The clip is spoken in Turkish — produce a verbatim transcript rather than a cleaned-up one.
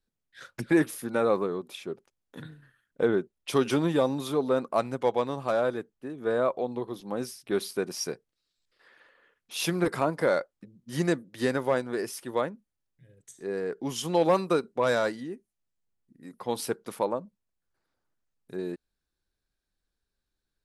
Direkt final adayı o tişört. Evet. Çocuğunu yalnız yollayan anne babanın hayal ettiği veya on dokuz Mayıs gösterisi. Şimdi kanka yine yeni Vine ve eski Vine. Evet. Ee, uzun olan da bayağı iyi. e, Konsepti falan. Ee,